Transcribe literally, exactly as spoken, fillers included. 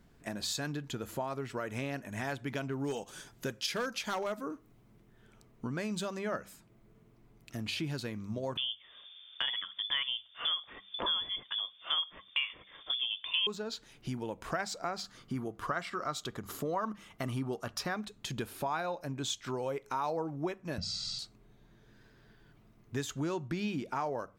and ascended to the Father's right hand and has begun to rule. The church, however, remains on the earth, and she has a mortal us, he will oppress us, he will pressure us to conform, and he will attempt to defile and destroy our witness. This will be our